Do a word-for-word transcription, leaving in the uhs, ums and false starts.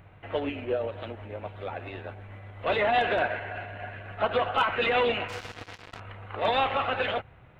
قوية وسنبني مصر العزيزة. ولهذا قد وقعت اليوم ووافقت الحكومة